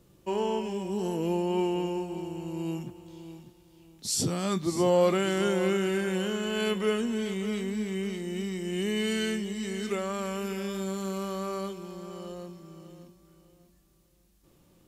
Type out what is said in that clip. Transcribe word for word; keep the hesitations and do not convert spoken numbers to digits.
صد باره